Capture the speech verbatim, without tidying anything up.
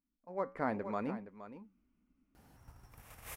What kind of money? What kind of money?